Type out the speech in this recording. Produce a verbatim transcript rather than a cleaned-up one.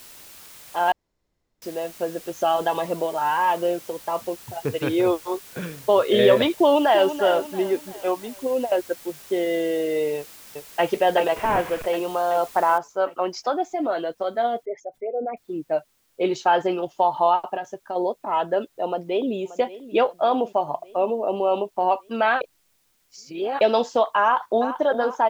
Ah, né? Fazer o pessoal dar uma rebolada, soltar um pouco o quadril. Pô, e é. eu me incluo nessa, me, eu me incluo nessa, porque aqui perto da minha casa tem uma praça onde toda semana, toda terça-feira ou na quinta, eles fazem um forró, a praça fica lotada, é uma delícia, uma delícia e eu amo forró, amo, amo, amo forró, mas eu não sou a ultra dançarina